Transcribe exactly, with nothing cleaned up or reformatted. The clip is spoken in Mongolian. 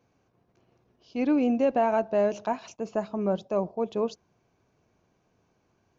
Хэрэв эндээ байгаад байвал гайхалтай сайхан морьтой өвхүүлж өөрсдөө